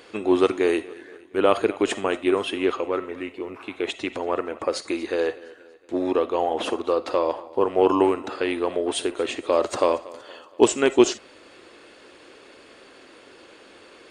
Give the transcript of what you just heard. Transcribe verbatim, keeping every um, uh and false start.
गुजर गए। बिलाखिर कुछ माहीगीरों से ये खबर मिली कि उनकी कश्ती भंवर में फंस गई है। पूरा गांव अफसुर्दा था और मोरलो इंतहाई गम गुस्से का शिकार था। उसने कुछ